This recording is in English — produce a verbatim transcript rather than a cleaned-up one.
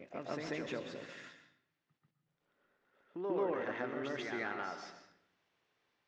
of Saint Joseph. Lord, have mercy on us.